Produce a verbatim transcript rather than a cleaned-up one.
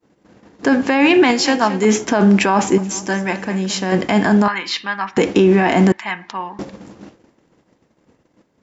The very mention of this term draws instant recognition and acknowledgement of the area and the temple.